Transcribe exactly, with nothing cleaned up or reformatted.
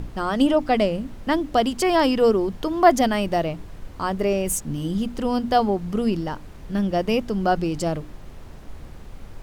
ನಾನಿರೋ ಕಡೆ ನಂಗ್ ಪರಿಚಯ ಇರೋರು ತುಂಬಾ ಜನ ಇದಾರೆ, ಆದ್ರೆ ಸ್ನೇಹಿತ್ರು ಅಂತ ಒಬ್ರೂ ಇಲ್ಲ. ನಂಗದೇ ತುಂಬಾ ಬೇಜಾರು.